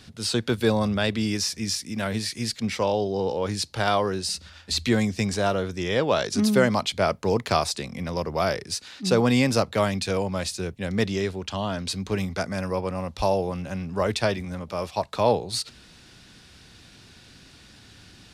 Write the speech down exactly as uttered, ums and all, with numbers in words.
The supervillain maybe is, is you know, his, his control or, or his power is spewing things out over the airways. It's mm. very much about broadcasting in a lot of ways. Mm. So when he ends up going to almost a, you know, medieval times and putting Batman and Robin on a pole and, and rotating them above hot coals,